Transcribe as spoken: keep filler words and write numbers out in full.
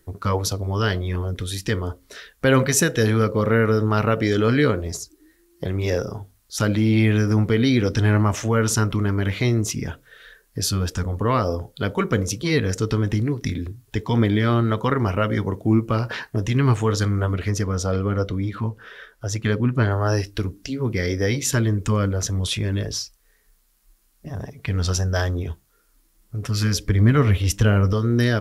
no causa como daño en tu sistema. Pero aunque sea, te ayuda a correr más rápido de los leones. El miedo. Salir de un peligro, tener más fuerza ante una emergencia. Eso está comprobado. La culpa ni siquiera, es totalmente inútil. Te come el león, no corre más rápido por culpa, no tiene más fuerza en una emergencia para salvar a tu hijo. Así que la culpa es lo más destructivo que hay. De ahí salen todas las emociones que nos hacen daño. Entonces, primero registrar dónde